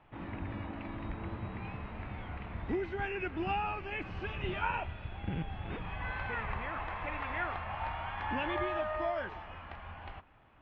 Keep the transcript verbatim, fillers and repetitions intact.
Who's ready to blow this city up? Can't even hear. Can't even hear. Let me be the first.